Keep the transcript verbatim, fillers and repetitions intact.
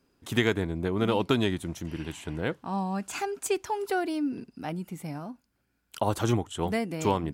기대가 되는데 오늘은 네. 어떤 얘기 좀 준비를 해주셨나요? 어, 참치 통조림 많이 드세요? 아, 자주 먹죠. 네네. 좋아합니다.